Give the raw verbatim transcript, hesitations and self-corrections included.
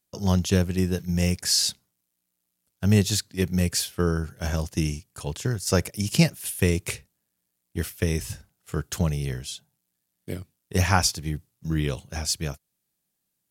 longevity that makes, I mean, it just, it makes for a healthy culture. It's like, you can't fake your faith for twenty years. Yeah. It has to be real. It has to be authentic.